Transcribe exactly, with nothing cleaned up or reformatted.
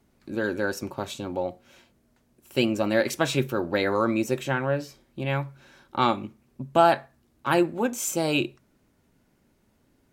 there there are some questionable things on there, especially for rarer music genres, you know? Um, but I would say